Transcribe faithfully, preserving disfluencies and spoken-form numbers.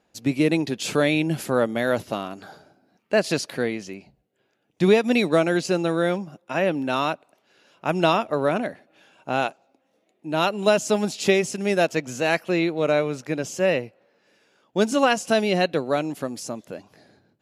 is beginning to train for a marathon. That's just crazy. Do we have many runners in the room? I am not. I'm not a runner. Uh, not unless someone's chasing me. That's exactly what I was going to say. When's the last time you had to run from something?